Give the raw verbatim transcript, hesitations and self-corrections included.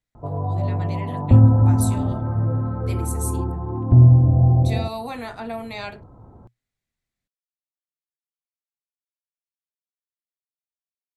o de la manera en la que los espacios te necesitan. Yo, bueno, a la UNEAR